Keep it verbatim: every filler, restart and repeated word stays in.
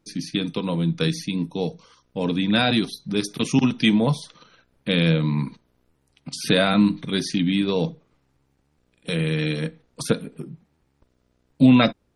y ciento noventa y cinco ordinarios. De estos últimos, eh, se han recibido eh, o sea, una